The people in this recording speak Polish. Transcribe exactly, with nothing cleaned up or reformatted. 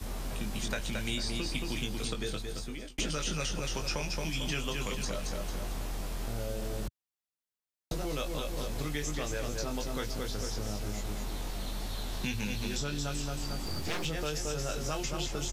w takim miejscu i później to sobie rozpracujesz? Czy zaczynasz od początku i idziesz do końca? W ogóle od, od drugiej strony, ja zaczynam od końca scenariusza. Jeżeli wiem, że to jest, załóżmy, że to jest